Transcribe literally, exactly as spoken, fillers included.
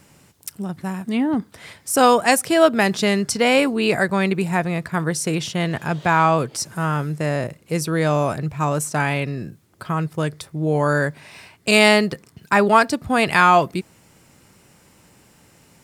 Love that. Yeah. So as Caleb mentioned, today we are going to be having a conversation about um, the Israel and Palestine conflict war. And I want to point out